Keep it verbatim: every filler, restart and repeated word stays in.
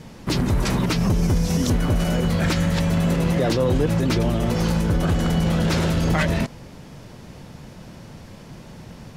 Got a little lifting going on. Alright.